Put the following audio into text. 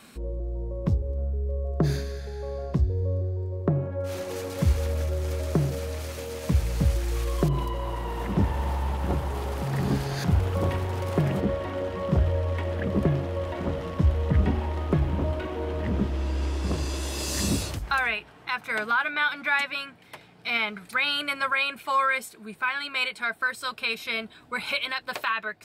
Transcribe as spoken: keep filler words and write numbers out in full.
Alright, after a lot of mountain driving and rain in the rainforest, we finally made it to our first location. We're hitting up the fabric